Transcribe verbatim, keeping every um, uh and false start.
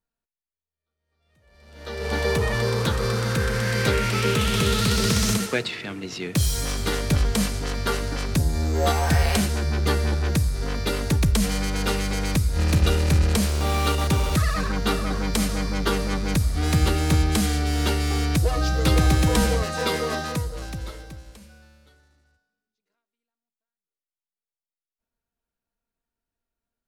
Pourquoi tu fermes les yeux ?